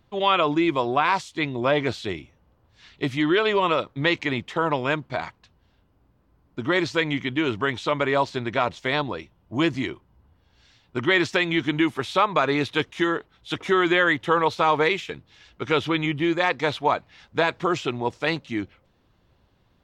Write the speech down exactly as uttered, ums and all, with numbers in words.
want to leave a lasting legacy, if you really want to make an eternal impact, the greatest thing you can do is bring somebody else into God's family with you. The greatest thing you can do for somebody is to cure, secure their eternal salvation. Because when you do that, guess what? That person will thank you